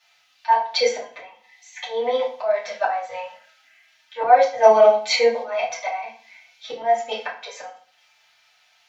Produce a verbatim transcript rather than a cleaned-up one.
Up to something, scheming or devising. Yours is a little too quiet today. He must be up to something.